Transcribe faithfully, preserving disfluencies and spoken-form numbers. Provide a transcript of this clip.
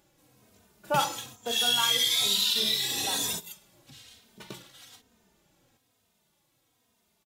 Cross, circleize and squeeze.